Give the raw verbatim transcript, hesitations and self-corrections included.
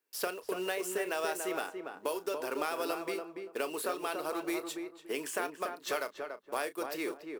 सन् उन्नाइस सय नवासी मा बौद्ध धर्मावलम्बी र मुसलमानहरू बीच हिंसात्मक झडप भएको थियो।